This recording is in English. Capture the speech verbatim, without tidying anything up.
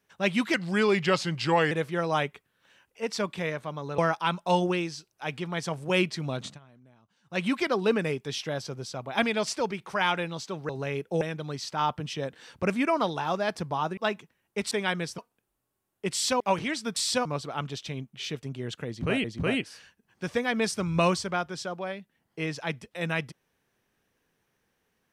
Like, you could really just enjoy it if you're like, it's okay if I'm a little, or I'm always, I give myself way too much time now. Like, you can eliminate the stress of the subway. I mean, it'll still be crowded and it'll still real late or randomly stop and shit. But if you don't allow that to bother you, like, it's thing I missed. It's so, oh, here's the so most of, I'm just change, shifting gears crazy. Please, crazy, please. The thing I miss the most about the subway is I, and I,